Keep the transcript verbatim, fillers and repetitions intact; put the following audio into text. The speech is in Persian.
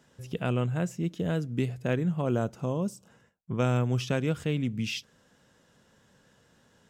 که الان هست یکی از بهترین حالت هاست و مشتری ها خیلی بیشتر.